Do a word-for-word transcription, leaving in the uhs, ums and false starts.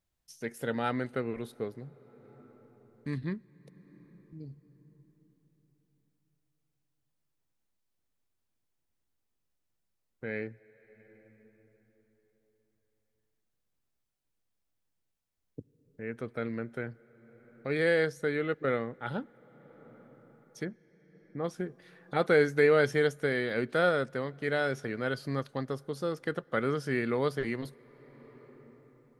extremadamente bruscos, ¿no? Ujú. Sí. Sí, totalmente. Oye, este, Yule, pero, ajá, sí, no, sí. Ah, te, te iba a decir, este, ahorita tengo que ir a desayunar, es unas cuantas cosas. ¿Qué te parece si luego seguimos?